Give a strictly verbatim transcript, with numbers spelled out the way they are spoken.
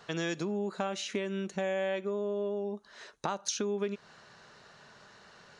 Ducha Świętego patrzył w